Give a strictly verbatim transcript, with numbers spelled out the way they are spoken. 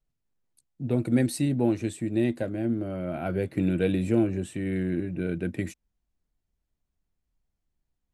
Donc, même si, bon, je suis né quand même euh, avec une religion, je suis de, depuis que